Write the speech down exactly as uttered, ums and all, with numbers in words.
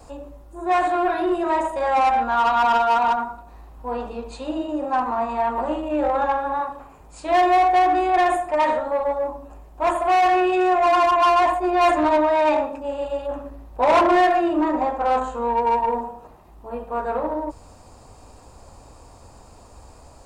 Зажурилася одна, ой, дівчина моя мила, що я тобі розкажу. Посварилась я з маленьким, помири мене, прошу, ой, подруг.